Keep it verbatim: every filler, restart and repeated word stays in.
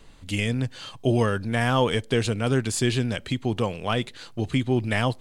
again? Or now if there's another decision that people don't like, will people now